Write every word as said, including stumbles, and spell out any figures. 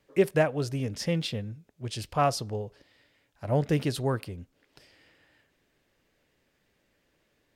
if that was the intention, which is possible, I don't think it's working.